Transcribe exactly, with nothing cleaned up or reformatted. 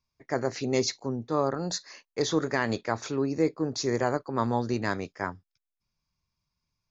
que defineix contorns és orgànica, fluida i considerada com a molt dinàmica.